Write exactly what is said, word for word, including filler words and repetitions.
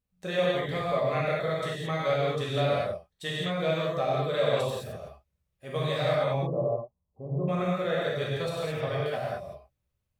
ତ୍ରୟପୀଠ କର୍ଣ୍ଣାଟକର ଚିକ୍‌ମାଗାଲୁର ଜିଲ୍ଲାର ଚିକ୍‌ମାଗାଲୁର ତାଲୁକରେ ଅବସ୍ଥିତ ଏବଂ ଏହାର ମନ୍ଦିର ହିନ୍ଦୁମାନଙ୍କର ଏକ ତୀର୍ଥସ୍ଥଳୀ ଭାବେ ଖ୍ୟାତ।